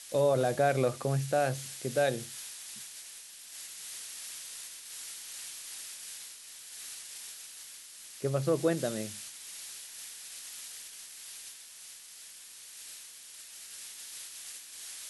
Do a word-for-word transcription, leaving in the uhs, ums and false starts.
Hola Carlos, ¿cómo estás? ¿Qué tal? ¿Qué pasó? Cuéntame.